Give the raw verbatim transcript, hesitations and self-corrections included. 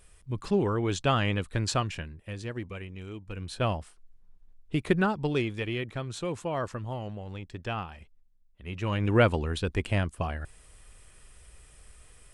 McClure was dying of consumption, as everybody knew but himself. He could not believe that he had come so far from home only to die, and he joined the revelers at the campfire.